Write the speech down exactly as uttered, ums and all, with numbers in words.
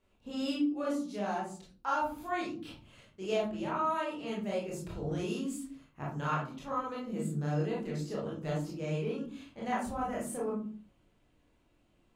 He was just a freak. The F B I and Vegas police have not determined his motive. They're still investigating, and that's why that's so important.